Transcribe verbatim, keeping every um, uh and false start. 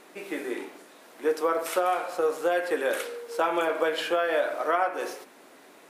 Для Творца, Создателя, самая большая радость